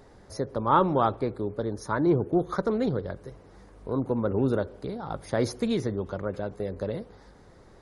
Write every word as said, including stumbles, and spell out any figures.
ऐसे तमाम वाक़े के ऊपर इंसानी हुकूक ख़त्म नहीं हो जाते, उनको मलहूज़ रख के आप शाइस्तगी से जो करना चाहते हैं करें।